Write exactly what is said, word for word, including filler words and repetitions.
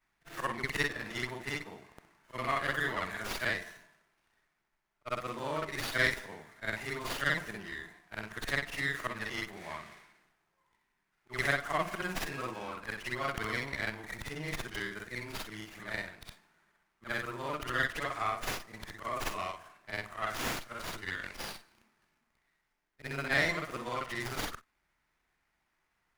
from wicked and evil people, for not everyone has faith. But the Lord is faithful, and he will strengthen you and protect you from the evil one. We have confidence in the Lord that you are doing and will continue to do the things we command. May the Lord direct your hearts into God's love and Christ's perseverance. In the name of the Lord Jesus Christ,